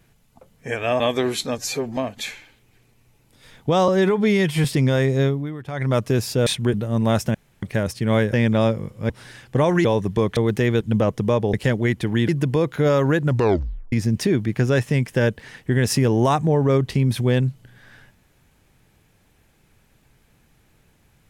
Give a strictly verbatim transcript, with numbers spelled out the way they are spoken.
and others not so much. Well, it'll be interesting. I, uh, we were talking about this uh, written on last night's podcast. You know, I, and, uh, I, but I'll read all the book with David about the bubble. I can't wait to read the book uh, written about season two, because I think that you're going to see a lot more road teams win.